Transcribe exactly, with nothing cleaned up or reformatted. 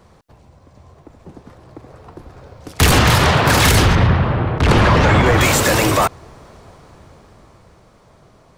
U A V standing by.